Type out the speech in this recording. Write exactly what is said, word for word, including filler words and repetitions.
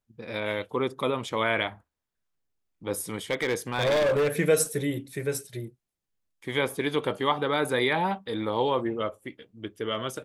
آه كرة قدم شوارع، بس مش فاكر اسمها اه، ايه. اللي هي فيفا ستريت، فيفا ستريت. فيفا ستريت، وكان في واحدة بقى زيها اللي هو بيبقى في بتبقى مثلا